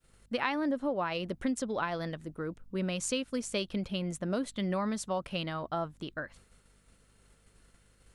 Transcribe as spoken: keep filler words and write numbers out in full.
The island of Hawaii, the principal island of the group, we may safely say contains the most enormous volcano of the Earth.